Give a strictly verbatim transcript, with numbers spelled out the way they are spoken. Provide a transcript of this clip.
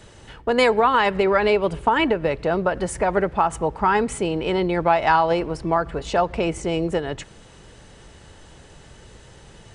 When they arrived, they were unable to find a victim, but discovered a possible crime scene in a nearby alley. It was marked with shell casings and a